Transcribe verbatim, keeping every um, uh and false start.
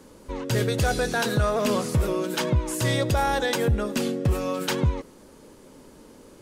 Baby, drop it down low, slowly. See your body, you know.